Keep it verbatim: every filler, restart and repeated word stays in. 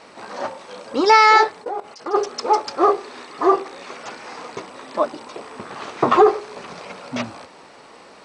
Mila! Podejdź.